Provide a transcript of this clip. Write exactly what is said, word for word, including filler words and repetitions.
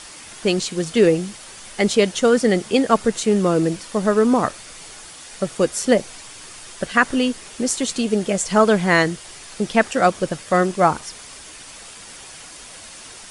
thing she was doing, and she had chosen an inopportune moment for her remark. Her foot slipped, but happily Mister Stephen Guest held her hand and kept her up with a firm grasp.